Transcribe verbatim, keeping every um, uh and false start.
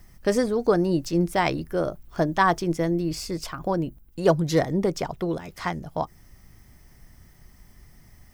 可是如果你已经在一个很大竞争力市场，或你用人的角度来看的话，